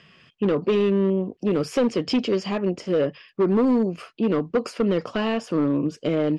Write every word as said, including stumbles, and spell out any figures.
you know, being, you know, censored, teachers having to remove, you know, books from their classrooms and